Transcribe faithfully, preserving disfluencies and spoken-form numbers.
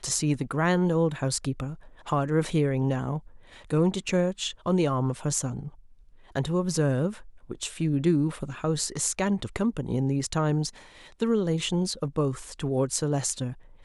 to see the grand old housekeeper, harder of hearing now, going to church on the arm of her son, and to observe, which few do, for the house is scant of company in these times, the relations of both towards Sir Leicester,